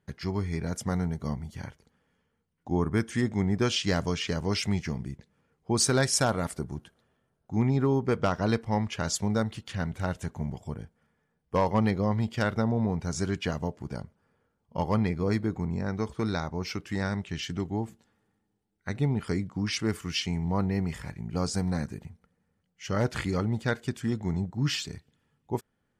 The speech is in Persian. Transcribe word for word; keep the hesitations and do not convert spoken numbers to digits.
تعجب و حیرت منو نگاه میکرد. گربه توی گونی داشت یواش یواش میجنبید. حوصله‌اش سر رفته بود. گونی رو به بغل پام چسبوندم که کمتر تکون بخوره. به آقا نگاه میکردم و منتظر جواب بودم. آقا نگاهی به گونی انداخت و لباشو توی هم کشید و گفت اگه میخوایی گوش بفروشیم ما نمیخریم، لازم نداریم. شاید خیال میکرد که توی گونی گوشته. گفت